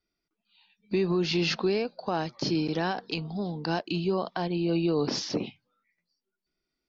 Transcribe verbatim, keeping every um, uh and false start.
bibujijwe kwakira inkunga iyo ari yo yose